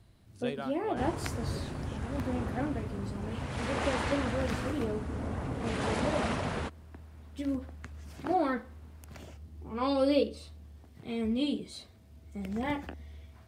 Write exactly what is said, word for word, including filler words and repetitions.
But yeah, that's the we're doing groundbreaking zombie. I hope you guys did enjoy this video. And do more on all of these and these and that.